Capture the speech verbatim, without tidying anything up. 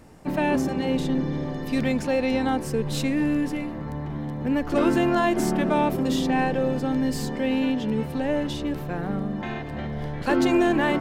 Fascination. A few drinks later, you're not so choosy. When the closing lights strip off the shadows on this strange new flesh you found, clutching the night.